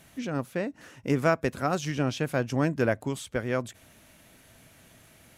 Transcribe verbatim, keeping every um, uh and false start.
en fait, Eva Petras, juge en chef adjointe de la Cour supérieure du